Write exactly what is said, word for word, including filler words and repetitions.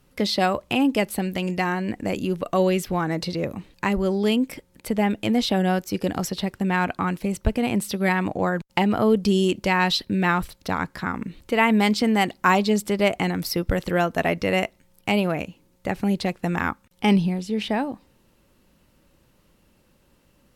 a show and get something done that you've always wanted to do. I will link to them in the show notes. You can also check them out on Facebook and Instagram or mod dash mouth dot com. Did I mention that I just did it and I'm super thrilled that I did it? Anyway, definitely check them out. And here's your show.